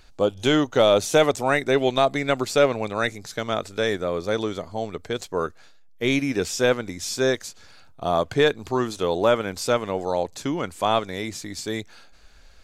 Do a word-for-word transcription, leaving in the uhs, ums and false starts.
But Duke, uh, seventh ranked, they will not be number seven when the rankings come out today, though, as they lose at home to Pittsburgh, eighty to seventy-six. Uh, Pitt improves to eleven and seven overall, two and five in the A C C.